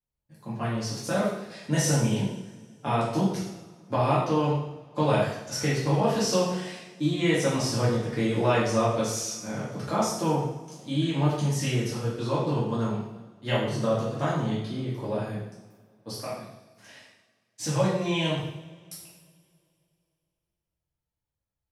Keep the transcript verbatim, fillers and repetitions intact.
компанії SoftServe не самі, а тут багато колег з Київського офісу. І це в нас сьогодні такий лайв-запис подкасту. І ми в кінці цього епізоду будемо, я буду задавати питання, які колеги поставлять. Сьогодні